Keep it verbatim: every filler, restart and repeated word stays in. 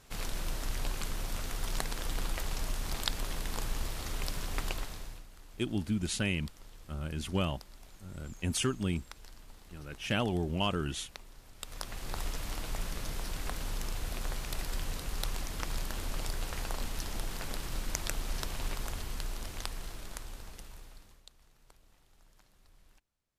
It will do the same uh, as well. Uh, and certainly, you know, that shallower waters